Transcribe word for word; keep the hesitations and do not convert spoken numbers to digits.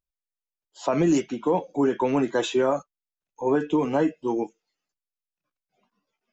Familiekiko gure komunikazioa hobetu nahi dugu.